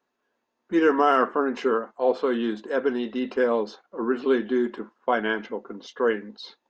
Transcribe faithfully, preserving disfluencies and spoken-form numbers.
Biedermeier furniture also used ebony details, originally due to financial constraints.